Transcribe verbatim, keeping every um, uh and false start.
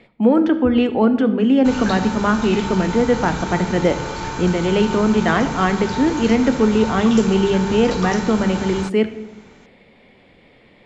மூன்று புள்ளி ஒன்று மில்லியனுக்கும் அதிகமாக இருக்கும் என்று எதிர்பார்க்கப்படுகிறது. இந்த நிலை தோன்றினால் ஆண்டுக்கு இரண்டு புள்ளி ஐந்து மில்லியன் பேர் மருத்துவமனைகளில் சேர்